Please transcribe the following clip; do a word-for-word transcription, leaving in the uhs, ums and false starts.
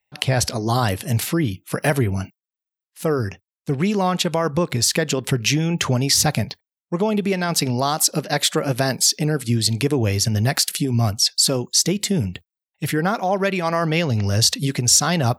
podcast alive and free for everyone. Third, the relaunch of our book is scheduled for June twenty-second. We're going to be announcing lots of extra events, interviews, and giveaways in the next few months, so stay tuned. If you're not already on our mailing list, you can sign up